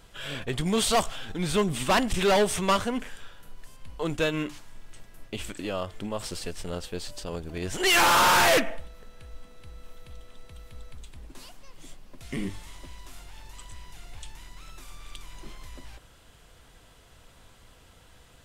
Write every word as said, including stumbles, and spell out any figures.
Du musst doch so einen Wandlauf machen und dann... Ich ja, du machst es jetzt, das wäre es jetzt aber gewesen. Nein!